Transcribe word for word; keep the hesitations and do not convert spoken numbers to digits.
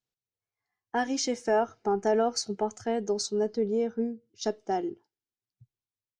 Ary Scheffer peint alors son portrait dans son atelier rue Chaptal.